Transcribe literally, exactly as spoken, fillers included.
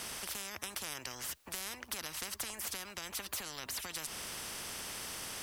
and candles. Then get a fifteen stem bunch of tulips for just